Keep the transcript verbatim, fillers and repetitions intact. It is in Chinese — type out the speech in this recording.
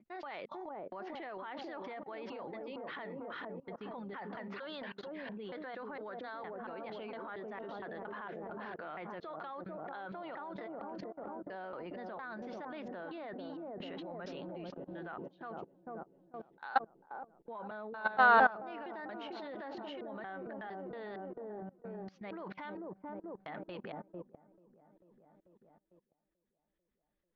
对对，我是我还是觉得我已经有已经很很惊恐的很很所以所以对对就会我真的我有一点是因为话是在他的怕那个在这个高呃都有高中高中的有一个那种像就像类似的夜毕业学生我们行旅行知道呃我们呃那个我们去是但是去我们呃是嗯那路山路山路边那边